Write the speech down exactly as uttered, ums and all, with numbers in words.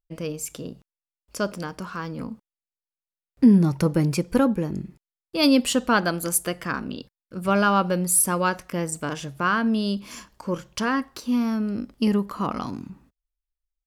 Świętyjskiej. Co ty na to, Haniu? No to będzie problem. Ja nie przepadam za stekami. Wolałabym sałatkę z warzywami, kurczakiem i rukolą.